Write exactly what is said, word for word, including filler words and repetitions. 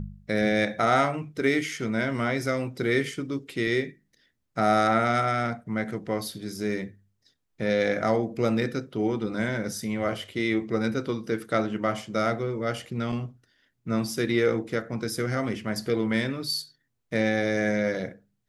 É, há um trecho, né? Mais há um trecho do que a, como é que eu posso dizer? É, ao planeta todo, né? Assim, eu acho que o planeta todo ter ficado debaixo d'água, eu acho que não, não seria o que aconteceu realmente, mas pelo menos. é,